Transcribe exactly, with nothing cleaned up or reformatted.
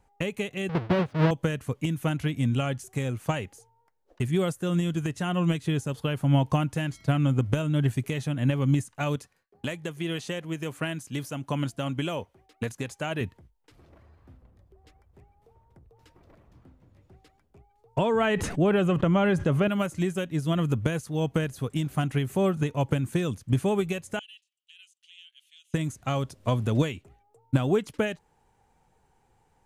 aka the best moped for infantry in large-scale fights. If you are still new to the channel, make sure you subscribe for more content, turn on the bell notification and never miss out. Like the video, share it with your friends, leave some comments down below. Let's get started. Alright, Warriors of Tamaris, the Venomous Lizard is one of the best warpads for infantry for the open fields. Before we get started, let us clear a few things out of the way. Now, which pet